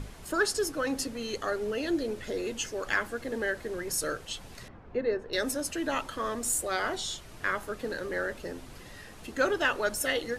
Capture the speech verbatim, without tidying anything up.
First is going to be our landing page for African American research. It is ancestry dot com slash African American. If you go to that website, you're